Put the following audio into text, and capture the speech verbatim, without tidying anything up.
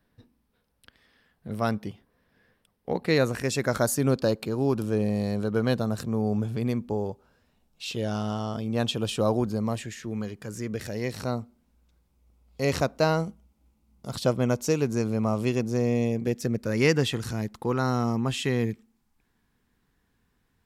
הבנתי. אוקיי, אז אחרי שככה עשינו את ההיכרות, ו... ובאמת אנחנו מבינים פה שהעניין של השוערות זה משהו שהוא מרכזי בחייך, איך אתה עכשיו מנצל את זה ומעביר את זה, בעצם את הידע שלך, את כל ה... מה ש...